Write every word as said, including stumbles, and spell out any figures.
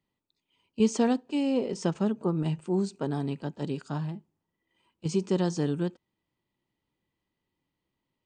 یہ سڑک کے سفر کو محفوظ بنانے کا طریقہ ہے۔ اسی طرح ضرورت